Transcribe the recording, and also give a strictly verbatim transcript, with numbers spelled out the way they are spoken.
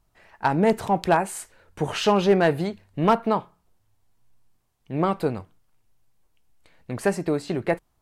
à mettre en place pour changer ma vie maintenant. Maintenant. Donc ça, c'était aussi le quatrième.